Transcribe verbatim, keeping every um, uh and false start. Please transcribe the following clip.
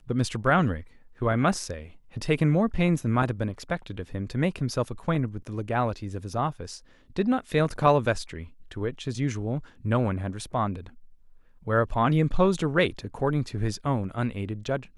But Mister Brownrigg, who I must say, had taken more pains than might have been expected of him to make himself acquainted with the legalities of his office, did not fail to call a vestry, to which, as usual, no one had responded. Whereupon he imposed a rate according to his own unaided judgment.